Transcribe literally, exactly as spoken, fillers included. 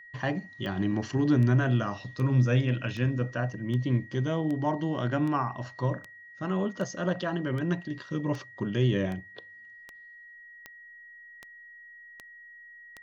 حاجة يعني المفروض إن أنا اللي هحط لهم زي الأجندة بتاعة الميتنج كده وبرضو أجمع أفكار. فأنا قلت أسألك يعني بما إنك ليك خبرة في الكلية يعني.